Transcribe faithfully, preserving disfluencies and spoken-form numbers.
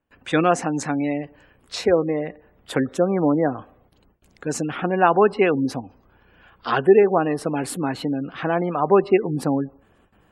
변화산상의 체험의 절정이 뭐냐? 그것은 하늘 아버지의 음성, 아들에 관해서 말씀하시는 하나님 아버지의 음성을